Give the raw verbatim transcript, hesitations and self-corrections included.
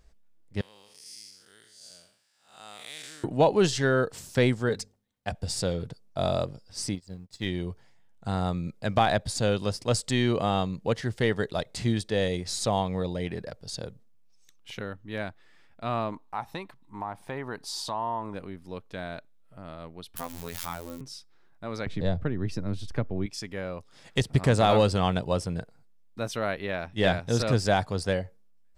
What was your favorite episode of season two? Um, and by episode, let's let's do um, what's your favorite like Tuesday song related episode? Sure, yeah. Um, I think my favorite song that we've looked at uh, was probably Highlands. That was actually yeah. pretty recent. That was just a couple weeks ago. It's because um, I wasn't on it, wasn't it? That's right. Yeah. Yeah. yeah. It was because so, Zach was there.